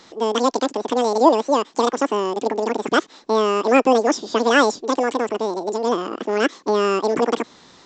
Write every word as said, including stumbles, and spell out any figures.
derrière quelqu'un qui connaissait très bien les lieux, mais aussi euh, qui avait la conscience euh, de tous les groupes de migrants qui étaient sur place. Et, euh, et moi, un peu naïvement, je suis arrivé là et je suis directement entré dans ce qu'on appelle les jungles euh, à ce moment-là. Et, euh, et mon premier contact